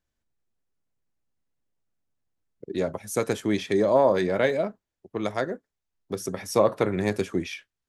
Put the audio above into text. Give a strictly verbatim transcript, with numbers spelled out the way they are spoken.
يعني بحسها تشويش، هي اه هي رايقة وكل حاجة، بس بحسها اكتر ان هي تشويش.